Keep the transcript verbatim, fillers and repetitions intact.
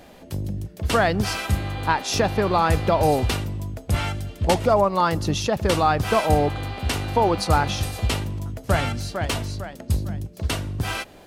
friends at sheffield live dot org, or go online to sheffield live dot org forward slash friends. Friends. Friends.